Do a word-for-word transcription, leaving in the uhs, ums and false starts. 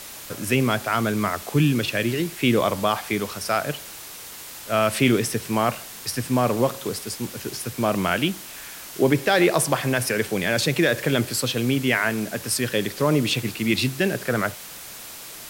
زي ما أتعامل مع كل مشاريعي، في له أرباح، في له خسائر، في له استثمار، استثمار وقت واستثمار مالي، وبالتالي أصبح الناس يعرفوني. أنا عشان كده أتكلم في السوشيال ميديا عن التسويق الإلكتروني بشكل كبير جدا، أتكلم عن